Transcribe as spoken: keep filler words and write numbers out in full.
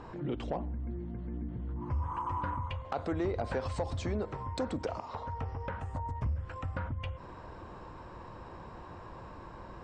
Le trois. Appelé à faire fortune tôt ou tard.